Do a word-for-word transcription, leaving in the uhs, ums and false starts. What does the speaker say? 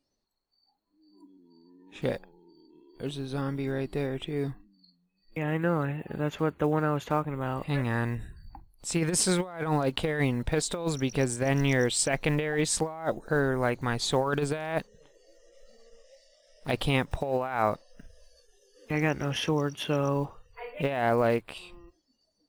Shit. There's a zombie right there, too. Yeah, I know. That's what the one I was talking about. Hang on. See, this is why I don't like carrying pistols, because then your secondary slot, where, like, my sword is at, I can't pull out. I got no sword, so... Yeah, like...